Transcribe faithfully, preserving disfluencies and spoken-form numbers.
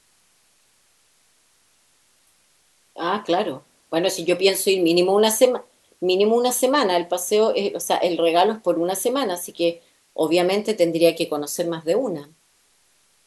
Ah, claro. Bueno, si yo pienso ir mínimo una semana, mínimo una semana, el paseo, es- o sea, el regalo es por una semana, así que obviamente tendría que conocer más de una.